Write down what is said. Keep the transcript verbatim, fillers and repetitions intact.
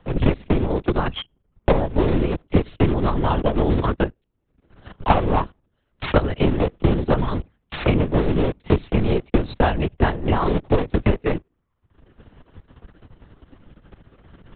teslim oldular. Öyle teslim olanlardan olmadı. Allah sana emrettiği zaman seni böyle teslimiyet göstermekten ne alıkoydu dedi.